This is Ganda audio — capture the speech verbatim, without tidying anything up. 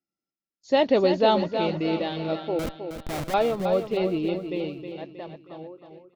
Ssente bwe zaamukendeerangako ng'avaayo mu woteeri ey'ebbeeyi n'adda mu kawoowo.